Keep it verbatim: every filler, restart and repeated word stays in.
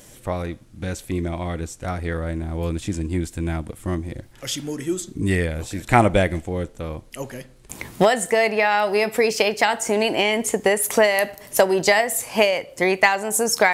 probably best female artist out here right now. Well, she's in Houston now, but from here. Oh, she moved to Houston? Yeah, okay. She's kind of back and forth, though. Okay. What's good, y'all? We appreciate y'all tuning in to this clip. So we just hit three thousand subscribers.